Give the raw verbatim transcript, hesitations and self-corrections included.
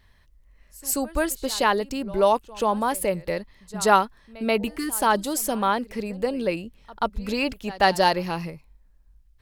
Super speciality block trauma centre ਜਾਂ medical ਸਾਜ਼ੋ ਸਮਾਨ ਖਰੀਦਣ ਲਈ ਅਪਗ੍ਰੇਡ ਕੀਤਾ ਜਾ ਰਿਹਾ ਹੈ।